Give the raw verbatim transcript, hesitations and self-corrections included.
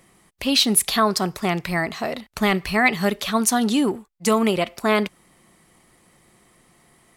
Patients count on Planned Parenthood. Planned Parenthood counts on you. Donate at Planned